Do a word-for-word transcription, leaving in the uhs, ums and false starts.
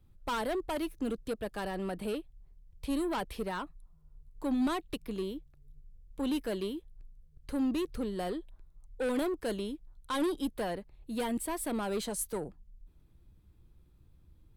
पारंपरिक नृत्यप्रकारांमध्ये थिरुवाथिरा, कुम्माट्टिकली, पुलिकली, थुंबी थुल्लल, ओणम कली आणि इतर यांचा समावेश असतो.